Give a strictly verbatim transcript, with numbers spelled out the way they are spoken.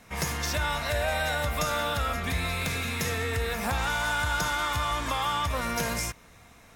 shall ever be. How marvelous.